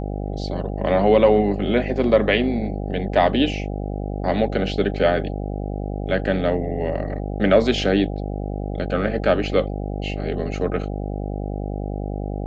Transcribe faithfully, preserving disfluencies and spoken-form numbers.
بس انا هو لو ناحية الأربعين من كعبيش ممكن اشترك فيه عادي، لكن لو من قصدي الشهيد، لكن من ناحية كعبيش لأ، مش هيبقى مشوار رخم.